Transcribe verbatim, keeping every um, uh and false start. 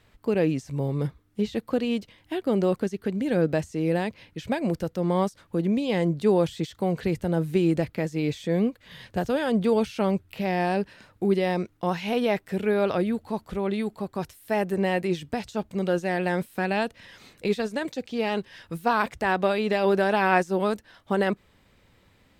koraizmom. És akkor így elgondolkozik, hogy miről beszélek, és megmutatom azt, hogy milyen gyors is konkrétan a védekezésünk. Tehát olyan gyorsan kell ugye a helyekről, a lyukakról lyukakat fedned, és becsapnod az ellenfelet, és ez nem csak ilyen vágtába ide-oda rázod, hanem